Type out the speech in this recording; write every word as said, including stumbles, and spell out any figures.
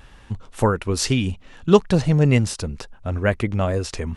for it was he, looked at him an instant and recognized him.